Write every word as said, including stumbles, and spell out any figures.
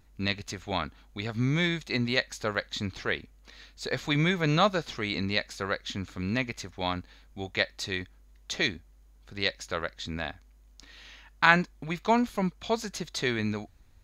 negative one. We have moved in the x direction three. So if we move another three in the x direction from negative one, we'll get to two for the x direction there. And we've gone from positive two in the